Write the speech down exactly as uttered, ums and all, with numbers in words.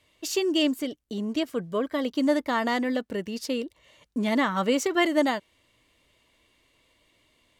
Asian ഗെയിംസിൽ India football കളിക്കുന്നത് കാണാനുള്ള പ്രതീക്ഷയിൽ ഞാൻ ആവേശഭരിതനാ.